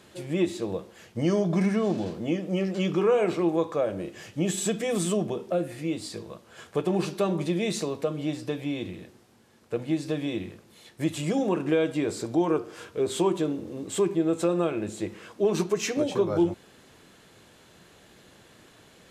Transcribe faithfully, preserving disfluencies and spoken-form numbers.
Весело, не угрюмо, не, не, не играя желваками, не сцепив зубы, а весело. Потому что там, где весело, там есть доверие. Там есть доверие. Ведь юмор для Одессы, город сотен, сотни национальностей, он же почему Очень как важно. бы...